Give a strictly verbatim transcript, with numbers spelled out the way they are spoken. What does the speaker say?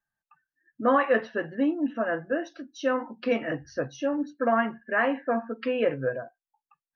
Mei it ferdwinen fan it busstasjon kin it stadsjonsplein frij fan ferkear wurde.